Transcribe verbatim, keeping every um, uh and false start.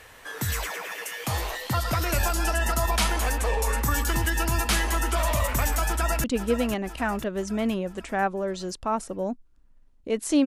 To giving an account of as many of the travelers as possible, it seems